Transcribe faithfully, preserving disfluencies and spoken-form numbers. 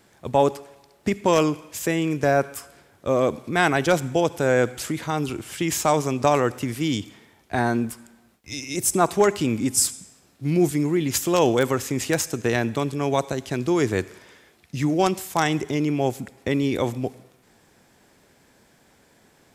about people saying that, uh, man, I just bought a three thousand dollar T V and it's not working. It's moving really slow ever since yesterday and don't know what I can do with it. You won't find any, more, any of mo